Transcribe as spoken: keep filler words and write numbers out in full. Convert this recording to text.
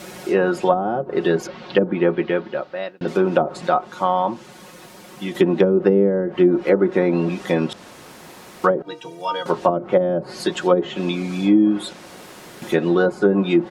is live. It is w w w dot bad in the boondocks dot com. You can go there, do everything. You can directly to whatever podcast situation you use. You can listen. You